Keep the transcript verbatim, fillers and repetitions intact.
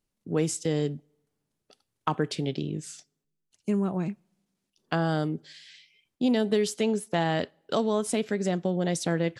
wasted opportunities. In what way? Um, you know, there's things that, oh, well, let's say, for example, when I started